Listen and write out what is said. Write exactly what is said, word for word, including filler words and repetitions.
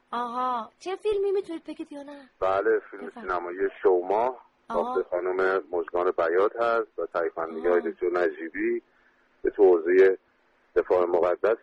آها، چه فیلمی میتونید بگید یا نه؟ بله، فیلم سینمایی شوما ساخت خانم مژگان بیات هست و تهیه‌کننده های دکتر نجیبی به تو حوزه دفاع مقدس